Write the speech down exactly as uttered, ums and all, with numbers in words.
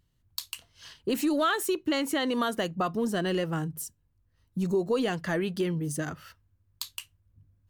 If you wan see plenty animals like baboons and elephants, you go go Yankari Game Reserve.